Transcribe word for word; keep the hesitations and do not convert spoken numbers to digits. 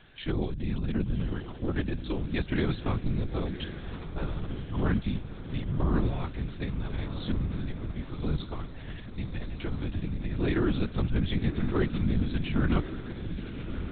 show with you later than I recorded it. So yesterday I was talking about uh, Grunty, the Murloc, and saying that I assumed that it would be for BlizzCon. The advantage of editing the later is that sometimes you get the breaking news, and sure enough,